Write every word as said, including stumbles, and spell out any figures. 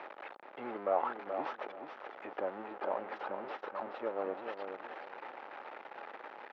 Ingmar List est un militant extrémiste anti-royaliste.